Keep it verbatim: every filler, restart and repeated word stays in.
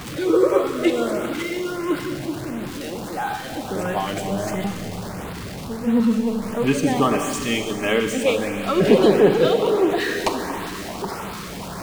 This is gonna stink and there's okay. something. Okay.